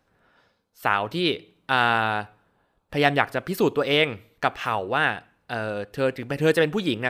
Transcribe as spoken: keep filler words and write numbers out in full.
สาวที่พยายามอยากจะพิสูจน์ตัวเองกับเผ่าว่าเออเธอถึงเธอจะเป็นผู้หญิงอ่ะ